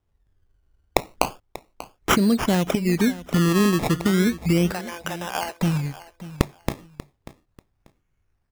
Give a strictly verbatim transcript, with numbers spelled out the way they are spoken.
Kimu kyakubiri emirundi kikumi byenkanankana ataano.